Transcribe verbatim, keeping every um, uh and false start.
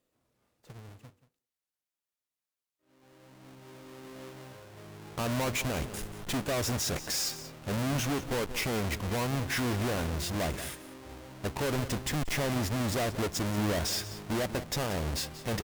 On March ninth, two thousand six, a news report changed Wang Zhiyuan's life. According to two Chinese news outlets in the U S, the Epoch Times and